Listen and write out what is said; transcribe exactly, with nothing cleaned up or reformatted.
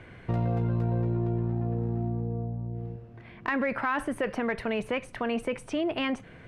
I'm Bree Cross. It's September twenty-sixth, twenty sixteen, and